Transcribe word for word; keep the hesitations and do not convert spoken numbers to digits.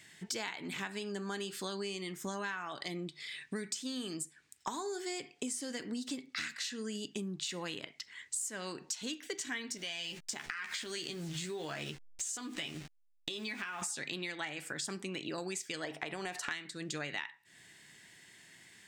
debt and having the money flow in and flow out and routines. All of it is so that we can actually enjoy it. So take the time today to actually enjoy something in your house or in your life, or something that you always feel like, I don't have time to enjoy that.